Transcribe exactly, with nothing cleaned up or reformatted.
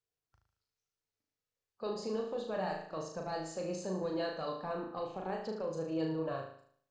Com si no fos verat que els cavalls s'haguessen guanyat al camp el farratge que els havien donat.